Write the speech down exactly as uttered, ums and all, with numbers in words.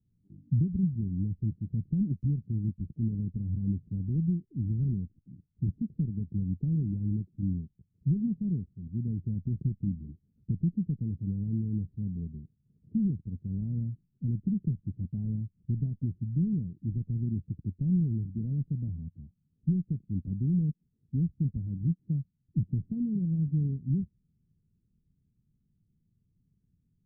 Добрый день нашим слухачам у першому випуску нової програми «Свободи» Івановський. Усіх сердечно вітає Ян Максимюк. Вельми хорошим видався опошній тиждень. сто тисяча телефонування на «Свободу». Сув'язь працювала, електричності хапала, видатних ідеїв і заказуристих питань назбиралося багато. Є з чим подумати, є з чим погодитися, і що саме важливе, є